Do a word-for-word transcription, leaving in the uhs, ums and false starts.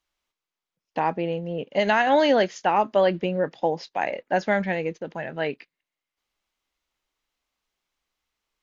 stop eating meat. And not only like stop, but like being repulsed by it. That's where I'm trying to get to the point of like,